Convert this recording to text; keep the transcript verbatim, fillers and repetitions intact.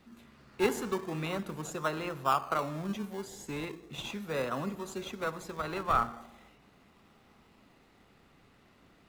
Esse documento você vai levar para onde você estiver. Onde você estiver, você vai levar.